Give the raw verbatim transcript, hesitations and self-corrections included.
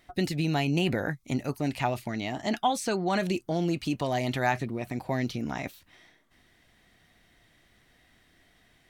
happened to be my neighbor in Oakland, California, and also one of the only people I interacted with in quarantine life.